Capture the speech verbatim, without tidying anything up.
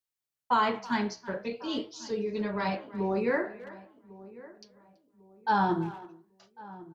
five times perfect each. So you're going to write lawyer, um,